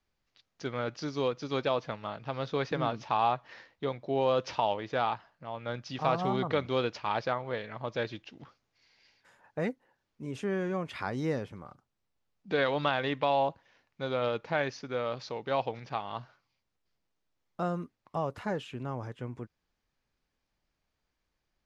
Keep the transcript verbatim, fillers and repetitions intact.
怎么制作制作教程嘛。他们说先把嗯茶用锅炒一下，然后能激发出更啊，多的茶香味，然后再去煮。哎，你是用茶叶是吗？对，我买了一包那个泰式的手标红茶。嗯，哦，泰式那我还真不